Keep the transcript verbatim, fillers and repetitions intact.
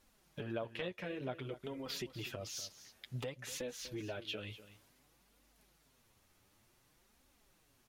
Laŭ kelkaj la loknomo signifas: dek ses vilaĝoj.